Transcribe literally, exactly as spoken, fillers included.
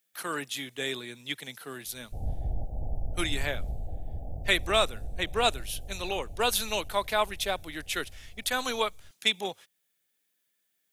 encourage you daily, and you can encourage them. Who do you have? Hey, brother. Hey, brothers in the Lord. Brothers in the Lord, call Calvary Chapel your church. You tell me what people